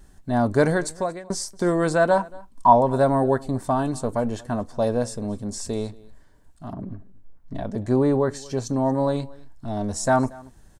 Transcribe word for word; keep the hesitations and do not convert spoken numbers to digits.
Now, Goodhertz plugins through Rosetta, all of them are working fine. So if I just kind of play this and we can see, um, yeah, the G U I works just normally. Uh, the sound